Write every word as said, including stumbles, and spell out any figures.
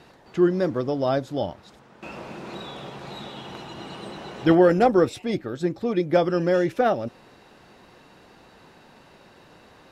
to remember the lives lost. There were a number of speakers, including Governor Mary Fallin,